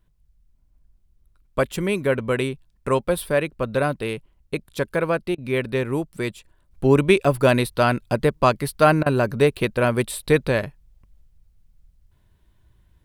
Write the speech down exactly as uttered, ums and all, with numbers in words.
ਪੱਛਮੀ ਗੜਬੜੀ ਟ੍ਰੋਪੋਸਫੈਰਿਕ ਪੱਧਰਾਂ ਤੇ ਇੱਕ ਚੱਕਰਵਾਤੀ ਗੇੜ ਦੇ ਰੂਪ ਵਿੱਚ ਪੂਰਬੀ ਅਫ਼ਗ਼ਾਨਿਸਤਾਨ ਅਤੇ ਪਾਕਿਸਤਾਨ ਨਾਲ ਲੱਗਦੇ ਖੇਤਰਾਂ ਵਿੱਚ ਸਥਿਤ ਹੈ।